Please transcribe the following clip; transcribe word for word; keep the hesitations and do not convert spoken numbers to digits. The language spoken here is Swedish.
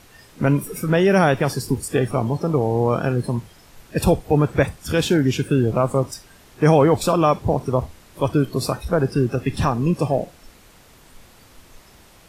Men för mig är det här ett ganska stort steg framåt ändå, och är liksom ett hopp om ett bättre tjugo tjugofyra, för att det har ju också alla parter varit, varit ute och sagt väldigt tydligt att vi kan inte ha